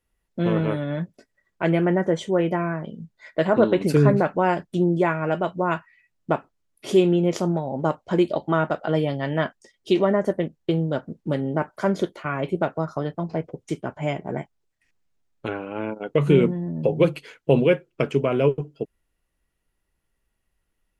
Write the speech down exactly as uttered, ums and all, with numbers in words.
อืมอ่าฮะอันเนี้ยมันน่าจะช่วยได้แต่ถ้าอืมเกิดไปถึงซึ่งขั้นแบบว่ากินยาแล้วแบบว่าแบบเคมีในสมองแบบผลิตออกมาแบบอะไรอย่างนั้นน่ะคิดว่าน่าจะเป็นเป็นแบบเหมือนแบบขั้นสุดท้ายที่แบบว่าเขาจะต้องไปพบจิตแพทย์แล้วแหละอ่าก็อืคือผมก็มผมก็ปัจจุบันแล้ว